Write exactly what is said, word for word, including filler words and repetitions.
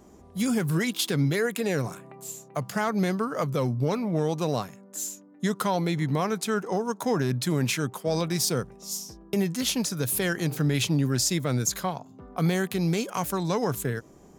You have reached American Airlines, a proud member of the One World Alliance. Your call may be monitored or recorded to ensure quality service. In addition to the fare information you receive on this call, American may offer lower fare